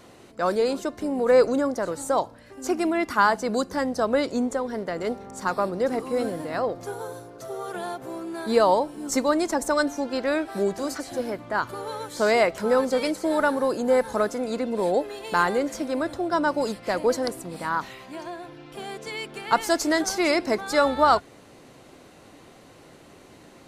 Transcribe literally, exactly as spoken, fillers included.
연예인 쇼핑몰의 운영자로서 책임을 다하지 못한 점을 인정한다는 사과문을 발표했는데요. 이어 직원이 작성한 후기를 모두 삭제했다. 저의 경영적인 소홀함으로 인해 벌어진 일이므로 많은 책임을 통감하고 있다고 전했습니다. 앞서 지난 칠 일 백지영과